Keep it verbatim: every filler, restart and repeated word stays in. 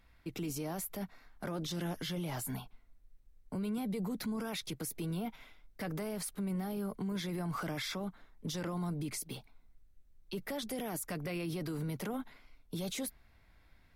экклезиаста Роджера Желязный. У меня бегут мурашки по спине, когда я вспоминаю «Мы живем хорошо» Джерома Биксби. И каждый раз, когда я еду в метро, я чувствую